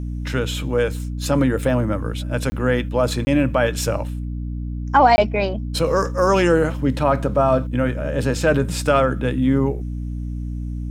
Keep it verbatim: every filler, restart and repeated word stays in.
interest with some of your family members. That's a great blessing in and by itself. Oh, I agree. So er- earlier we talked about, you know, as I said at the start, that you